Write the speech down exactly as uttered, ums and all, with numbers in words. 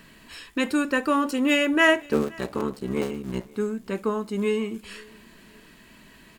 Mais tout a continué, mais tout a continué, mais tout a continué.